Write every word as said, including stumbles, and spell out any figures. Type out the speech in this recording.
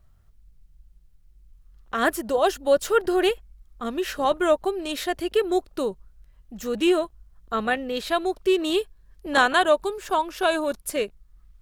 আজ দশ বছর ধরে আমি সবরকম নেশা থেকে মুক্ত, যদিও আমার নেশামুক্তি নিয়ে নানারকম সংশয় হচ্ছে।